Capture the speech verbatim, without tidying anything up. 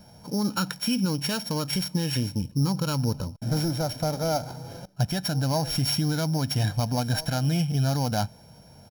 Он активно участвовал в общественной жизни, много работал. Отец отдавал все силы работе во благо страны и народа.